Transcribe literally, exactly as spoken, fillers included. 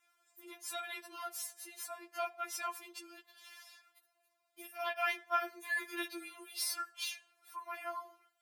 It's so many months since I got myself into it. If I, I, I'm very good at doing research for my own.